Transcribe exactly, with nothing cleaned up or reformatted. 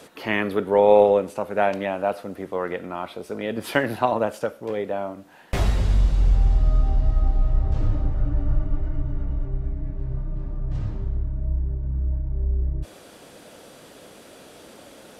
cans would roll and stuff like that, and yeah, that's when people were getting nauseous, and we had to turn all that stuff way down.